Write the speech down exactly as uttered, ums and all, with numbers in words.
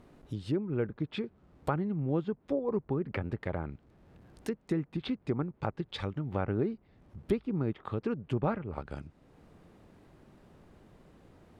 یِم لڑکہٕ چھِ پنٕنۍ موزٕ پوٗرٕ پٲٹھۍ گندٕ کران تہٕ تیٚلہِ تہِ چھِ تمن پتہٕ چھلنہٕ ورٲے بیٚکہِ میچ خٲطرٕ دُبارٕ لاگان۔